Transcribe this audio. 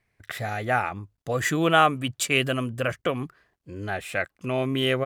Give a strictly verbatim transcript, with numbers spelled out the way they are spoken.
कक्षायां पशूनां विच्छेदनं द्रष्टुं न शक्नोम्येव।